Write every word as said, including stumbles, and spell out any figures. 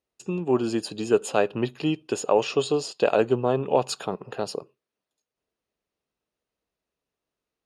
wurde sie zu dieser Zeit Mitglied des Ausschusses der Allgemeinen Ortskrankenkasse.